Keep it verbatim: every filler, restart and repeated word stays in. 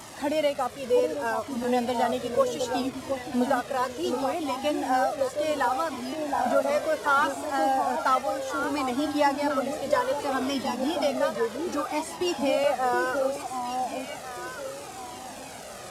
खड़े रहे काफ़ी देर, उन्होंने अंदर जाने की कोशिश की, मुज़ाकरात ही हुए, लेकिन उसके अलावा भी जो है कोई ख़ास ताउन शुरू में नहीं किया गया पुलिस की जानिब से। हमने ये भी देखा जो एस पी थे